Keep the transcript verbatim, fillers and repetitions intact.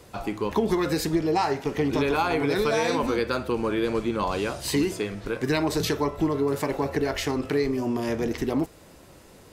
Comunque potete seguire le live, perché ogni tanto le live le faremo live. Perché tanto moriremo di noia, sì, sempre. Vedremo se c'è qualcuno che vuole fare qualche reaction premium e ve li tiriamo.